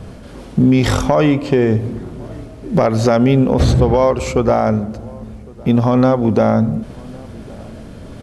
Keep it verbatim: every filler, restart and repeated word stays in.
میخهایی که بر زمین استوار شدند اینها نبودند؟